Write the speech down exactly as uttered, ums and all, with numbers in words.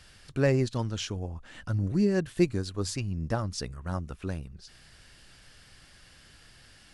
blazed on the shore, and weird figures were seen dancing around the flames.